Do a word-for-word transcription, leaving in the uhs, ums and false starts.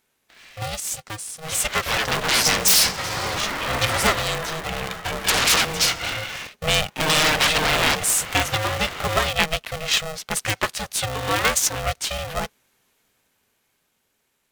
Parce qu'à partir de ce moment-là, son motif